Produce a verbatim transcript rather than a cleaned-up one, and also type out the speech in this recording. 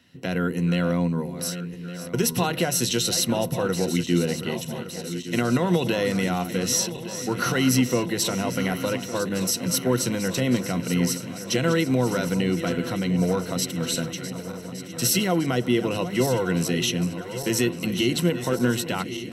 better in their own roles. But this podcast is just a small part of what we do at Engagement. In our normal day in the office, we're crazy focused on helping athletic departments and sports and entertainment companies generate more revenue by becoming more customer-centric. To see how we might be able to help your organization, visit engagement partners dot com.